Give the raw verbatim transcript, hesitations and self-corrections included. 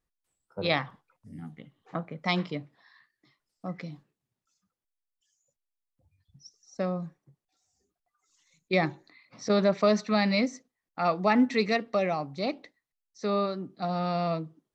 Correct. Yeah. Okay. Okay. Thank you. Okay. So, yeah. So the first one is uh, one trigger per object. So uh,